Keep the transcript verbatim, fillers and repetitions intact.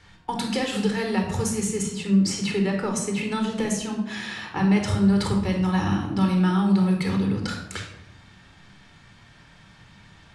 En tout cas, je voudrais la processer, si tu, si tu es d'accord. C'est une invitation à mettre notre peine dans, la, dans les mains ou dans le cœur de l'autre.